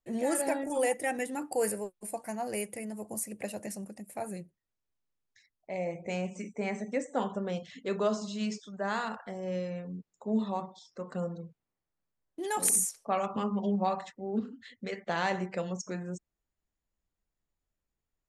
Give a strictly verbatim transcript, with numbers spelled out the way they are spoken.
Música com Caraca. letra é a mesma coisa. Eu vou focar na letra e não vou conseguir prestar atenção no que eu tenho que fazer. É, tem esse, tem essa questão também. Eu gosto de estudar é, com rock tocando. Tipo, Nossa! coloca uma- um rock, tipo, metálica, umas coisas assim.